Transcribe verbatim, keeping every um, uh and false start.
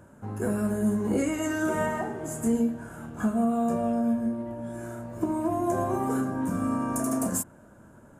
Got an elastic heart.